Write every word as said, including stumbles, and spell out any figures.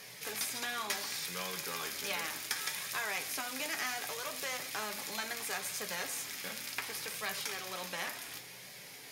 the smell. Smell of garlic ginger. Yeah. All right, so I'm going to add a little bit of lemon zest to this, okay. just to freshen it a little bit.